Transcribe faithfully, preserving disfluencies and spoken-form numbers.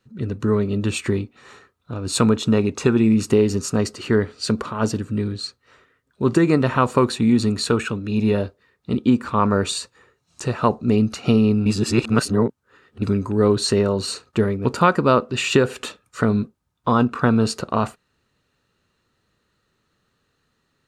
in the brewing industry. Uh, there's so much negativity these days. It's nice to hear some positive news. We'll dig into how folks are using social media and e-commerce to help maintain these and even grow sales during them. We'll talk about the shift from on-premise to off